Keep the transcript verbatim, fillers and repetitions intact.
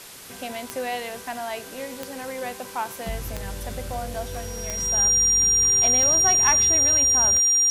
Came into it, it was kind of like, you're just going to rewrite the process, you know, typical industrial engineer stuff. And it was like actually really tough.